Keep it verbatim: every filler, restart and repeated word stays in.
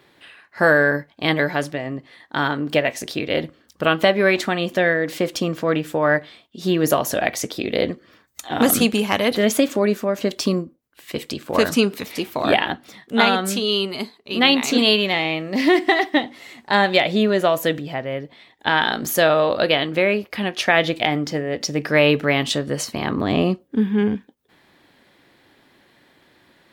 her and her husband um, get executed. But on February twenty-third, fifteen forty-four, he was also executed. Um, was he beheaded? Did I say forty-four? fifteen fifty-four. fifteen fifty-four. Yeah. nineteen eighty-nine. nineteen eighty-nine. um, yeah, he was also beheaded. Um, so again, very kind of tragic end to the to the Gray branch of this family. Mm-hmm.